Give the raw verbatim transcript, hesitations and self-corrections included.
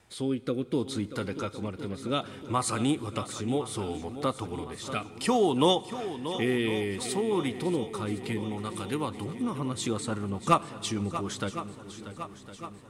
そういったことをツイッターで書き込まれてますが、まさに私もそう思ったところでした。今日の、えー、総理との会見の中ではどんな話がされるのか注目をしたいと思います。